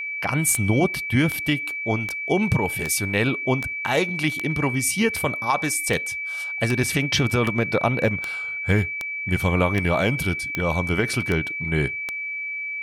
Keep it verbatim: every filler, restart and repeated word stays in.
ganz notdürftig und unprofessionell und eigentlich improvisiert von A bis Z. Also das fängt schon damit an, ähm, hey, wir fangen lange in Ihr Eintritt. Ja, haben wir Wechselgeld? Nee.